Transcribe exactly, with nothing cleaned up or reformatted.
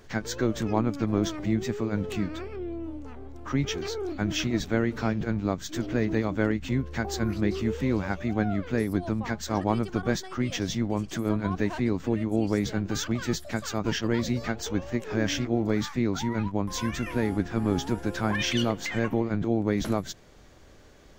Cats go to one of the most beautiful and cute creatures, and she is very kind and loves to play. They are very cute cats and make you feel happy when you play with them. Cats are one of the best creatures you want to own, and they feel for you always, and the sweetest cats are the Shirazi cats with thick hair. She always feels you and wants you to play with her most of the time. She loves hairball and always loves